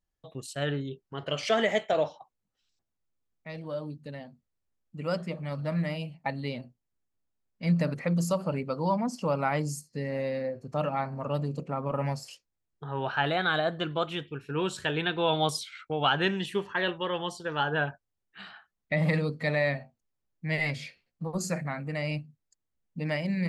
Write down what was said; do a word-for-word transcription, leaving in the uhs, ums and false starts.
والسهرة دي، ما ترشح لي حتة اروحها. حلو قوي الكلام. دلوقتي احنا قدامنا ايه حلين. انت بتحب السفر يبقى جوه مصر، ولا عايز ت- تطرقع المرة دي وتطلع بره مصر؟ هو حاليا على قد البادجت والفلوس، خلينا جوه مصر وبعدين نشوف حاجة لبره مصر بعدها. حلو الكلام. ماشي، بص احنا عندنا ايه. بما ان